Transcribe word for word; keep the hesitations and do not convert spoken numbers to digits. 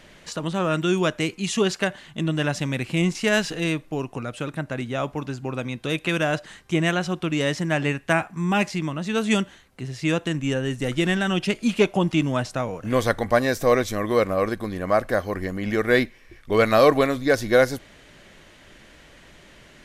Estamos hablando de Ubaté y Suezca, en donde las emergencias eh, por colapso de alcantarillado, por desbordamiento de quebradas, tiene a las autoridades en alerta máxima, una situación que se ha sido atendida desde ayer en la noche y que continúa hasta ahora. Nos acompaña a esta hora el señor gobernador de Cundinamarca, Jorge Emilio Rey. Gobernador, buenos días y gracias